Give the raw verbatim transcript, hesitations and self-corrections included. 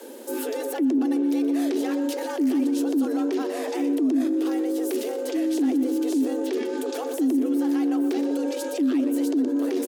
Früher sagte man ein Gig, ja, Keller reicht schon so locker. Ey, du peinliches Kind, schleich dich geschwind. Du kommst als Loser rein, auch wenn du nicht die Einsicht mitbringst.